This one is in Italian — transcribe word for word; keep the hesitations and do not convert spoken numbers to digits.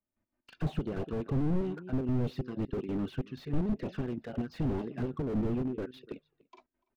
Ha studiato economia all'Università di Torino, successivamente affari internazionali alla Columbia University.